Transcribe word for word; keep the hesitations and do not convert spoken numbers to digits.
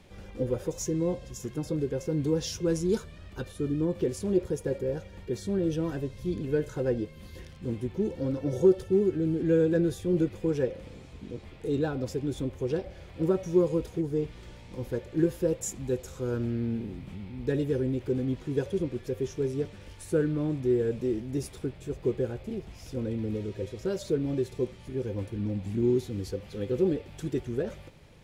On voit forcément que cet ensemble de personnes doit choisir absolument quels sont les prestataires, quels sont les gens avec qui ils veulent travailler. Donc du coup, on, on retrouve le, le, la notion de projet. Donc, et là, dans cette notion de projet, on va pouvoir retrouver en fait le fait d'être, euh, d'aller vers une économie plus vertueuse. On peut tout à fait choisir seulement des, des, des structures coopératives, si on a une monnaie locale sur ça, seulement des structures éventuellement bio, si on est sur les cantons, mais tout est ouvert.